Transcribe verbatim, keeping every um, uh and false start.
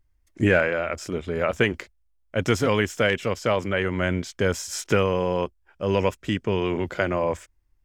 Yeah, yeah, absolutely. I think at this early stage of sales enablement, there's still a lot of people who kind of